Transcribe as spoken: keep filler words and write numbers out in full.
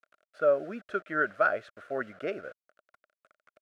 So we took your advice before you gave it.